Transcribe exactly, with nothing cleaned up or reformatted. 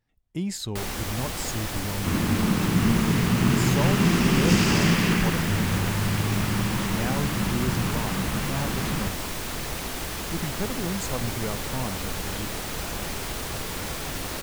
Esau could not see beyond the field. He sold his birthright for what it meant. Now he hears in life without return. With incredible insight into our times over the years.